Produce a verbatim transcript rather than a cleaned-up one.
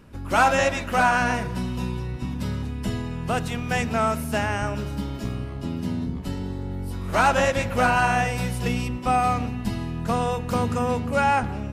Cry, baby, cry, but you make no sound. So cry, baby, cry, you sleep on cold, cold, cold ground.